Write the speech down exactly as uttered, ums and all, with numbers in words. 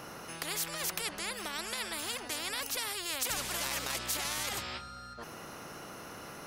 Christmas के दिन मांगना नहीं, देना चाहिए। चुप कर मच्छर।